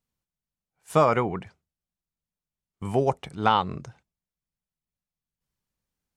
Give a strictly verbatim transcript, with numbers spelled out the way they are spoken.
Förord. Vårt land.